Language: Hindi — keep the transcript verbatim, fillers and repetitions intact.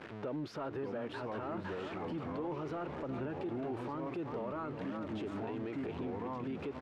दम साधे बैठा था कि दो हज़ार पंद्रह के तूफान के दौरान चेन्नई में कहीं बिजली के